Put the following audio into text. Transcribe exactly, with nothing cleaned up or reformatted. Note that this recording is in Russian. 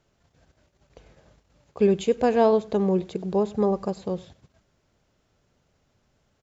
включи пожалуйста мультик босс молокосос